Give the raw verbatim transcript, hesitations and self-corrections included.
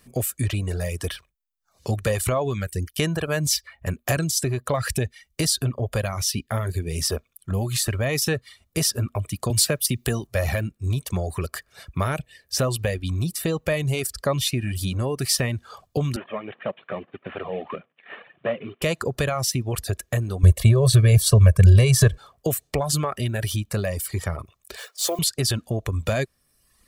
of urineleider. Ook bij vrouwen met een kinderwens en ernstige klachten is een operatie aangewezen. Logischerwijze is een anticonceptiepil bij hen niet mogelijk. Maar zelfs bij wie niet veel pijn heeft, kan chirurgie nodig zijn om de zwangerschapskansen te verhogen. Bij een kijkoperatie wordt het endometrioseweefsel met een laser of plasma-energie te lijf gegaan. Soms is een open buik